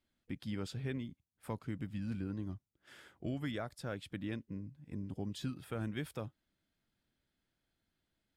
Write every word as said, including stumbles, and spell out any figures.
begiver sig hen i for at købe hvide ledninger. Ove jagter ekspedienten en rumtid, før han vifter